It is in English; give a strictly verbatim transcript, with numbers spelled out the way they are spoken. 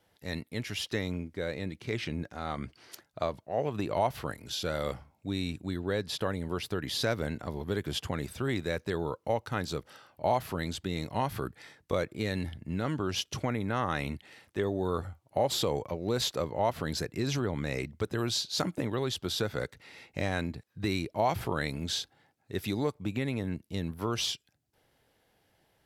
an interesting uh, indication um, of all of the offerings. Uh, we we read starting in verse thirty-seven of Leviticus twenty-three that there were all kinds of offerings being offered. But in Numbers twenty-nine, there were also a list of offerings that Israel made, but there was something really specific. And the offerings, if you look beginning in, in verse